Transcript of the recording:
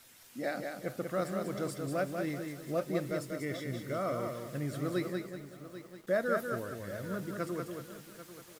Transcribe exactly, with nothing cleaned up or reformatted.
Yeah, yeah. If the if president would just let the let the investigation go, and he's really better for him because it was